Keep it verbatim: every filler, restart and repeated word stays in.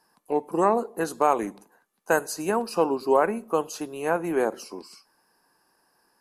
El plural és vàlid tant si hi ha un sol usuari com si n'hi ha diversos.